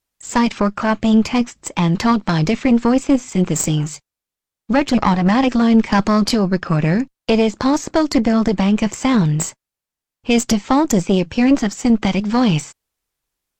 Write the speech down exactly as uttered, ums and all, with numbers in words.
Site for copying texts and told by different voices syntheses. Retro automatic line coupled to a recorder, it is possible to build a bank of sounds. His default is the appearance of synthetic voice.